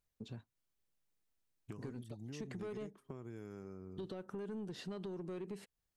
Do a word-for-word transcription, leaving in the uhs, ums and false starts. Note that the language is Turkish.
bence. Ya Görüntü. bilmiyorum, Çünkü ne böyle gerek var ya. dudakların dışına doğru böyle bir